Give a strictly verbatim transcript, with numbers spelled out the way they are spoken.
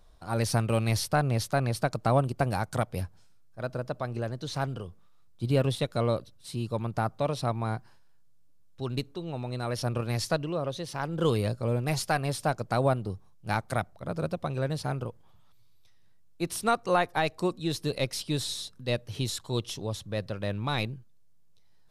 Alessandro Nesta, Nesta, Nesta ketahuan kita nggak akrab ya. Karena ternyata panggilannya itu Sandro. Jadi harusnya kalau si komentator sama pundit tuh ngomongin Alessandro Nesta dulu harusnya Sandro ya. Kalau Nesta, Nesta ketahuan tuh nggak akrab. Karena ternyata panggilannya Sandro. It's not like I could use the excuse that his coach was better than mine.